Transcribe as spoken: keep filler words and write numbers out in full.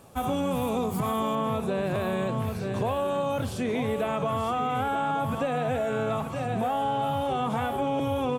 ابو فاضل خورشید ابا عبدالله